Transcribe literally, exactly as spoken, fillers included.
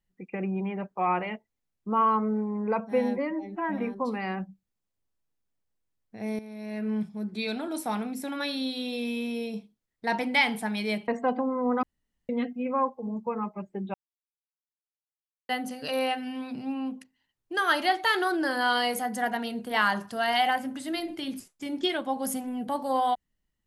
carini da fare, ma mm, la Eh, beh, pendenza lì immagino. com'è? Ehm, oddio, non lo so, non mi sono mai... La pendenza mi hai È detto? stata un- una impegnativa o comunque una passeggiata? Penso- ehm, no, in realtà non eh, esageratamente alto, eh, era semplicemente il sentiero poco, sen- poco